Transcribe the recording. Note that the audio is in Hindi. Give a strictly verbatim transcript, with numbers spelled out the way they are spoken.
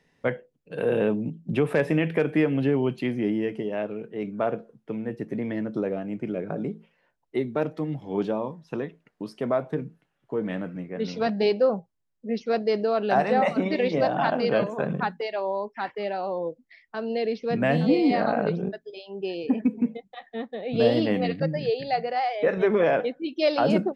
बट जो फैसिनेट करती है मुझे वो चीज यही है कि यार एक बार तुमने जितनी मेहनत लगानी थी लगा ली, एक बार तुम हो जाओ सेलेक्ट, उसके बाद फिर कोई मेहनत नहीं करनी है। रिश्वत दे दो, रिश्वत दे दो और लग अरे जाओ, और नहीं फिर रिश्वत खाते यार रहो, ऐसा नहीं। खाते रहो, खाते रहो। हमने रिश्वत दी नहीं है, हम यार, रिश्वत लेंगे। नहीं यही नहीं मेरे को तो नहीं, यही लग रहा है, यार देखो यार, इसी के लिए अच्छा, तुम